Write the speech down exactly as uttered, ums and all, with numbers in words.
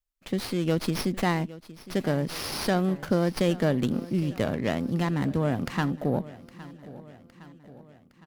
就是尤其是在这个生科这个领域的人，应该蛮多人看过。